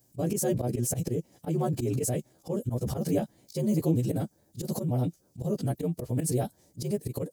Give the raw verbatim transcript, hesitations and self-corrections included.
ᱵᱟᱨᱜᱮᱥᱟᱭ ᱵᱟᱨᱜᱮᱞ ᱥᱟᱹᱦᱤᱛ ᱨᱮ ᱟᱭᱩᱢᱟᱱ ᱜᱮᱞ ᱜᱮᱥᱟᱭ ᱦᱚᱲ ᱱᱚᱨᱛᱷ ᱵᱷᱟᱨᱚᱛ ᱨᱮᱭᱟᱜ ᱪᱮᱱᱱᱟᱭ ᱨᱮᱠᱚ ᱢᱤᱫ ᱞᱮᱱᱟ ᱡᱚᱛᱚ ᱠᱷᱚᱱ ᱢᱟᱲᱟᱝ ᱵᱷᱚᱨᱚᱛ ᱱᱟᱴᱴᱚᱢ ᱯᱟᱨᱯᱷᱚᱨᱢᱮᱱᱥ ᱨᱮᱭᱟᱜ ᱡᱮᱜᱮᱫ ᱨᱮᱠᱚᱨᱰ